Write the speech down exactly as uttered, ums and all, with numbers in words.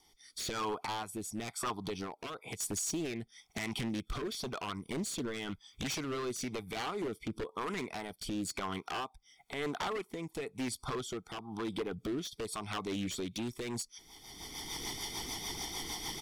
So as this next level digital art hits the scene and can be posted on Instagram, you should really see the value of people owning N F Ts going up. And I would think that these posts would probably get a boost based on how they usually do things.